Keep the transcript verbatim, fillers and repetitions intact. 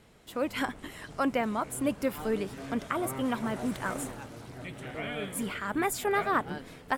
Schulter. Und der Mops nickte fröhlich und alles ging nochmal gut aus. Sie haben es schon erraten. Was